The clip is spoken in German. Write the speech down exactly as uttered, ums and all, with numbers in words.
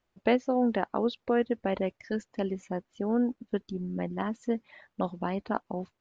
Verbesserung der Ausbeute bei der Kristallisation wird die Melasse noch weiter aufbereitet.